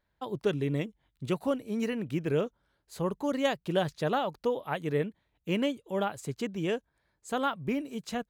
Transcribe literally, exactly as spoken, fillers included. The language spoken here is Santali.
ᱩᱛᱟᱹᱨ ᱞᱤᱱᱟᱹᱧ ᱡᱚᱠᱷᱚᱱ ᱤᱧᱨᱮᱱ ᱜᱤᱫᱽᱨᱟᱹ ᱥᱚᱲᱠᱚ ᱨᱮᱭᱟᱜ ᱠᱞᱟᱥ ᱪᱟᱞᱟᱜ ᱚᱠᱛᱚ ᱟᱡ ᱨᱮᱱ ᱮᱱᱮᱪ ᱚᱲᱟᱜ ᱥᱮᱪᱮᱫᱤᱭᱟᱹ ᱥᱟᱞᱟᱜ ᱵᱤᱱ ᱤᱪᱪᱷᱟᱹ